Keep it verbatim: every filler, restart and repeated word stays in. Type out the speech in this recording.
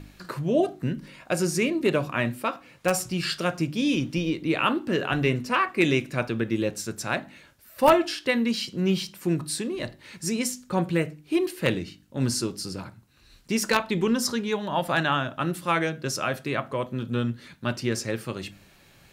Quoten, also sehen wir doch einfach, dass die Strategie, die die Ampel an den Tag gelegt hat über die letzte Zeit, vollständig nicht funktioniert. Sie ist komplett hinfällig, um es so zu sagen. Dies gab die Bundesregierung auf eine Anfrage des AfD-Abgeordneten Matthias Helfferich